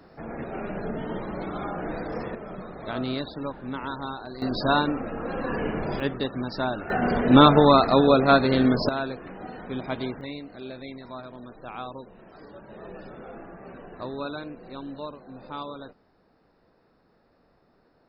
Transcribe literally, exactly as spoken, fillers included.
يعني يسلك معها الإنسان عدة مسالك. ما هو أول هذه المسالك في الحديثين اللذين ظاهرهما التعارض؟ أولا ينظر محاولة